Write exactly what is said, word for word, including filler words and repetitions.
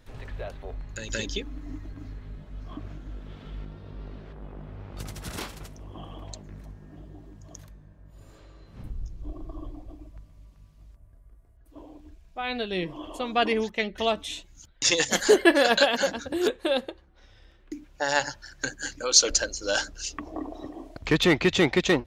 Successful. Thank, Thank you. Finally, somebody who can clutch. uh, that was so tense there. Kitchen, kitchen, kitchen.